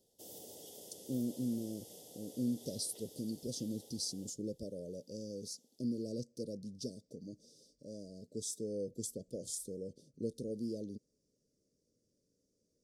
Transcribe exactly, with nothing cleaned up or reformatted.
un, un, un testo che mi piace moltissimo sulle parole, è, è nella lettera di Giacomo, eh, questo, questo apostolo, lo trovi all'interno